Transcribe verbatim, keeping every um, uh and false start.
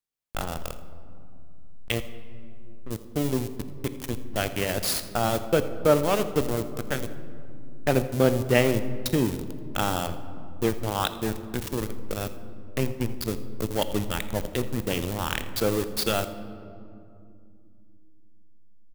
Uh, and pulling the pictures, I guess. Uh, but, but a lot of them are kind of, kind of mundane, too. Uh, they're not, they're, they're sort of uh, paintings of, of what we might call everyday life. So it's, uh,